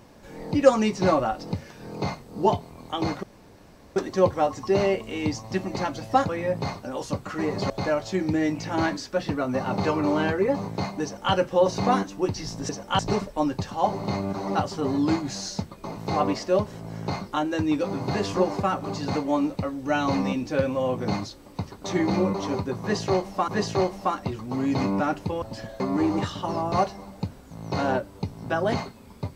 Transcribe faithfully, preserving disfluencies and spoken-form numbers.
You don't need to know that. What I'm going to quickly talk about today is different types of fat for you, and also creates. There are two main types, especially around the abdominal area. There's adipose fat, which is the stuff on the top. That's the loose, flabby stuff. And then you've got the visceral fat, which is the one around the internal organs. Too much of the visceral fat. Visceral fat is really bad for it. Really hard uh, belly.